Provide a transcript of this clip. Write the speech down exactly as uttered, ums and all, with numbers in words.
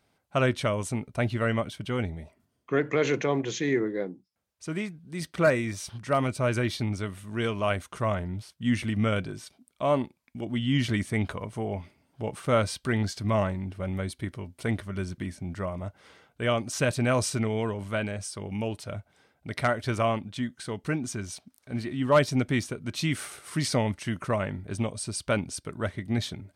Hello, Charles, and thank you very much for joining me. Great pleasure, Tom, to see you again. So these, these plays, dramatisations of real-life crimes, usually murders, aren't what we usually think of, or what first springs to mind when most people think of Elizabethan drama. They aren't set in Elsinore or Venice or Malta, and the characters aren't dukes or princes. And you write in the piece that the chief frisson of true crime is not suspense but recognition.